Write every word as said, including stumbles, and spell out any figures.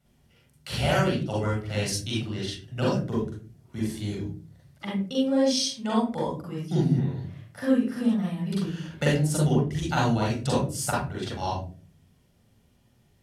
Carry a workplace English notebook with you. An English notebook with you. คือคือยังไงนะพี่เป็นสมุดที่เอาไว้จดศัพท์โดยเฉพาะ